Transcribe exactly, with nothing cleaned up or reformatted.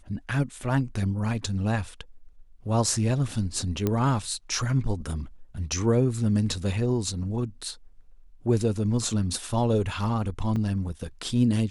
and outflanked them right and left, whilst the elephants and giraffes trampled them and drove them into the hills and woods, whither the Muslims followed hard upon them with the keen-edged